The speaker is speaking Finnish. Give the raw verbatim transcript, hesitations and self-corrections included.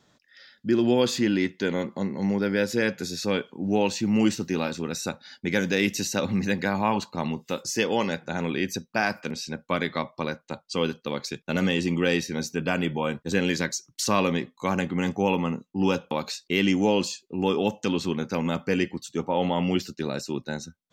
Bill Walshiin liittyen on, on, on muuten vielä se, että se soi Walshin muistotilaisuudessa, mikä nyt ei itsessään ole mitenkään hauskaa, mutta se on, että hän oli itse päättänyt sinne pari kappaletta soitettavaksi, tämän Amazing Gracein ja sitten Danny Boyn, ja sen lisäksi psalmi kaksikymmentäkolme luettavaksi. Eli Walsh loi ottelusuunnitelmaa ja pelikutsut jopa omaan muistotilaisuuteensa.